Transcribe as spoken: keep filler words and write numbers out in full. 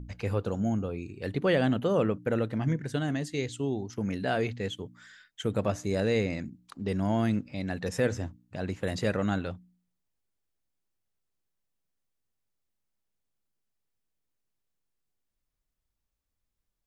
es que es otro mundo y el tipo ya ganó todo, lo- pero lo que más me impresiona de Messi es su, su humildad, ¿viste? Su, su capacidad de, de no en- enaltecerse, a diferencia de Ronaldo.